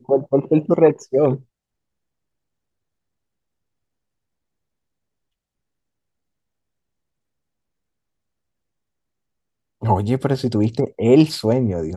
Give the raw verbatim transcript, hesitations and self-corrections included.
¿Cuál, cuál fue tu reacción? Oye, pero si tuviste el sueño, Dios